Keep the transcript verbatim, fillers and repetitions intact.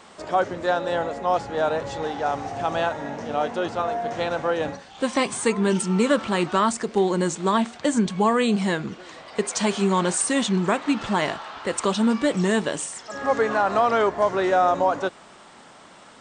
Coping down there, and it's nice to be able to actually um, come out and, you know, do something for Canterbury. And the fact Sigmund's never played basketball in his life isn't worrying him. It's taking on a certain rugby player that's got him a bit nervous. Probably no, Nonu will probably uh, might do